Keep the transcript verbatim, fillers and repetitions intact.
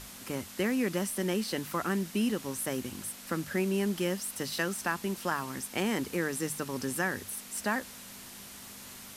They're your destination for unbeatable savings. From premium gifts to show-stopping flowers and irresistible desserts. Start